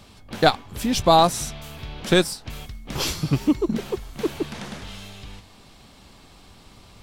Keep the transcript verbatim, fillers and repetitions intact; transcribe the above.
Ja, viel Spaß. Tschüss.